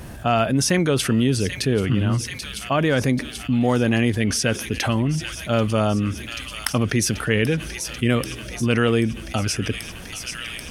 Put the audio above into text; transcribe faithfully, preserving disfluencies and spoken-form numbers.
Uh, and the same goes for music too, you know. Audio, I think, more than anything, sets the tone of um, of a piece of creative. You know, literally, obviously, the